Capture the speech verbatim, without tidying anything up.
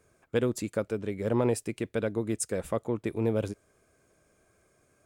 vedoucí katedry germanistiky Pedagogické fakulty univerzity